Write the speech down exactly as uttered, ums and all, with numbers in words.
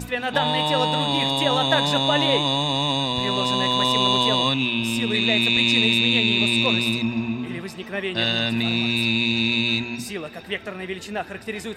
на данное тело других тел, а также полей. Приложенная к массивному телу, сила является причиной изменения его скорости или возникновения информации. Сила, как векторная величина, характеризуется